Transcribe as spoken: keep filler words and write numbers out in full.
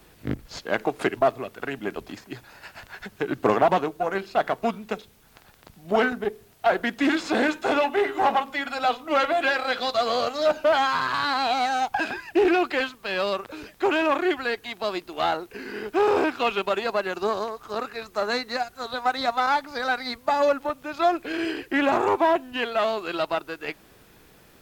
Se ha confirmado la terrible noticia. El programa de humor El Sacapuntas vuelve a emitirse este domingo a partir de las nueve en R J dos. Y lo que es peor, con el horrible equipo habitual. José María Mañardó, Jorge Estadeña, José María Max, el Arguimbao, el Montesol y la Romagne en la O de la parte técnica.